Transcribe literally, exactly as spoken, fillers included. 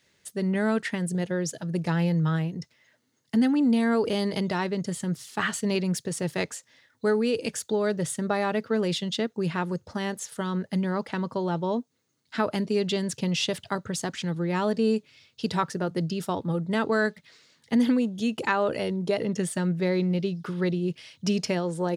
the neurotransmitters of the Gaian mind. And then we narrow in and dive into some fascinating specifics where we explore the symbiotic relationship we have with plants from a neurochemical level, how entheogens can shift our perception of reality. He talks about the default mode network. And then we geek out and get into some very nitty-gritty details like